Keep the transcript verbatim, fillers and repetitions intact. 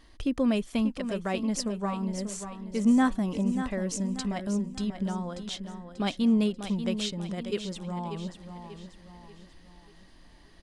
People may think People of the rightness or wrongness is nothing in comparison to my own deep knowledge, my innate conviction that it was wrong.